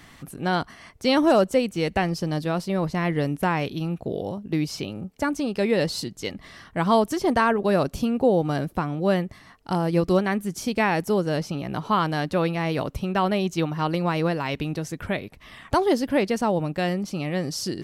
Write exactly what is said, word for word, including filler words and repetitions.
那今天会有这一集的诞生呢，主要是因为我现在人在英国旅行将近一个月的时间，然后之前大家如果有听过我们访问呃有毒男子气概的作者醒言的话呢，就应该有听到那一集我们还有另外一位来宾就是 Craig， 当初也是 Craig 介绍我们跟醒言认识，